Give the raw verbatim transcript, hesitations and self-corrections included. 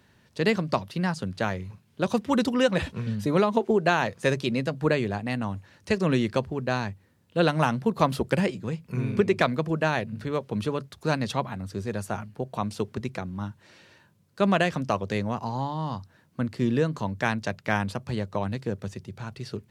จะได้คำตอบที่น่าสนใจแล้วเขาพูดได้ทุกเรื่องเลยสิ่งแวดล้อมเขาพูดได้เศรษฐกิจนี้ต้องพูดได้อยู่แล้วแน่นอนเทคโนโลยีก็พูดได้แล้วหลังๆพูดความสุขก็ได้อีกเว้ยพฤติกรรมก็พูดได้พี่ว่าผมเชื่อว่าทุกท่านเนี่ยชอบอ่านหนังสือเศรษฐศาสตร์พวกความสุขพฤติกรรมมากก็มาได้คำตอบกับตัวเองว่าอ๋อมันคือเรื่องของการจัดการทรัพยากรให้เกิดประสิทธิภาพที่สุด